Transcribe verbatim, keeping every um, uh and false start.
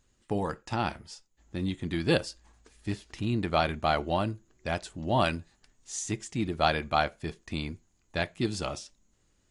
four times. Then you can do this. fifteen divided by one, that's one. sixty divided by fifteen, that gives us